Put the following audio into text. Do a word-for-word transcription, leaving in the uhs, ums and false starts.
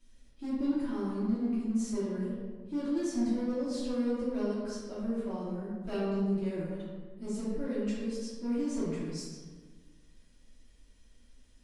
He had been kind and considerate. He had listened to her little story of the relics of her father found in the garret, as if her interests were his interests.